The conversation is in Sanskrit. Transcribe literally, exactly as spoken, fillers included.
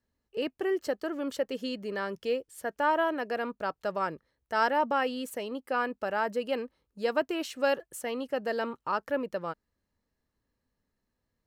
एप्रिल् चतुर्विंशतिः दिनाङ्के सतारा नगरं प्राप्तवान्, ताराबाई सैनिकान् पराजयन् यवतेश्वर सैनिकदलम् आक्रमितवान्।